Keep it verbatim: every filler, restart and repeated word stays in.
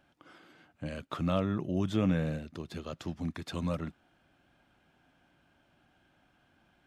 예, 그날 오전에도 제가 두 분께 전화를